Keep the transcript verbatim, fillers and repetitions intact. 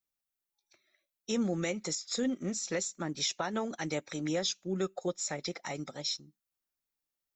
Im Moment des Zündens lässt man die Spannung an der Primärspule kurzzeitig einbrechen.